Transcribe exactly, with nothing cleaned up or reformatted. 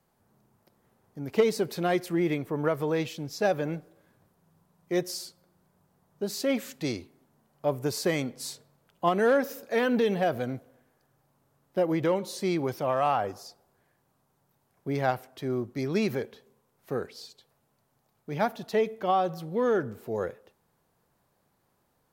In the case of tonight's reading from Revelation seven, it's the safety of the saints on earth and in heaven that we don't see with our eyes. We have to believe it first. We have to take God's word for it.